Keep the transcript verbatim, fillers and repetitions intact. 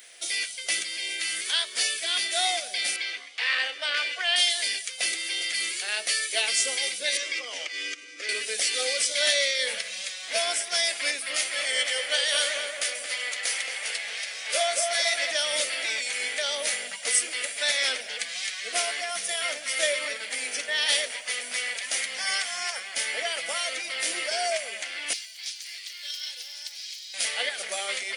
I think I'm going out of my brain. I've got something wrong. A little bit slow and slave. Lost lane, please put me in your van. Lost lane, you don't need no superman. Come on downtown and stay with me tonight. Ah, I got a party to love. I got a party.